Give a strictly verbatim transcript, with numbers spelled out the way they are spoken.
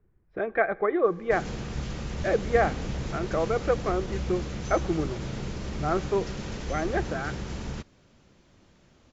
Sanka ekoye obi a ebia anka obepe kwan bi so akumu no nanso wanya saa